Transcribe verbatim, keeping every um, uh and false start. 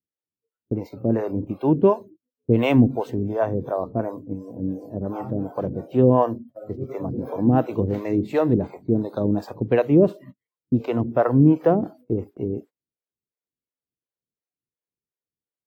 principales del instituto. Tenemos posibilidades de trabajar en, en, en herramientas de mejora de gestión, de sistemas informáticos, de medición de la gestión de cada una de esas cooperativas y que nos permita este,